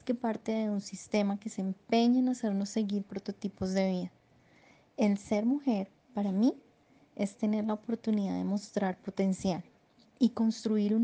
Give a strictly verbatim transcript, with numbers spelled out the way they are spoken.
que parte de un sistema que se empeña en hacernos seguir prototipos de vida. El ser mujer, para mí, es tener la oportunidad de mostrar potencial y construir un